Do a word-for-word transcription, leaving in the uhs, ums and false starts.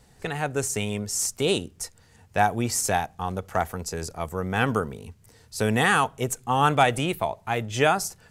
It's going to have the same state that we set on the preferences of Remember Me. So now it's on by default. I just